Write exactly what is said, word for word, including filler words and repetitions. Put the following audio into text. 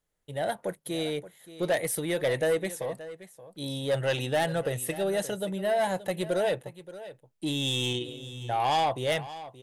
Y nada, porque, puta, he subido caleta de peso y en realidad no pensé que voy a ser dominadas hasta que probé, po. Y no, bien.